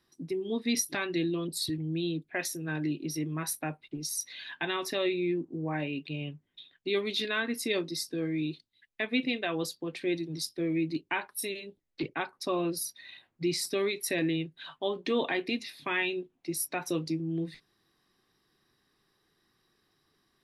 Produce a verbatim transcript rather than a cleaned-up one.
the movie Standalone, to me personally, is a masterpiece, and I'll tell you why again. The originality of the story, everything that was portrayed in the story, the acting, the actors, the storytelling. Although I did find the start of the movie